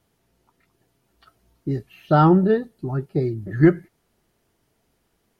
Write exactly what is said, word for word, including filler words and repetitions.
It sounded like a drip.